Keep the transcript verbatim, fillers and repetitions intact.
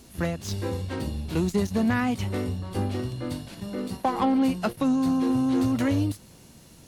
Fritz loses the night for only a fool dreams.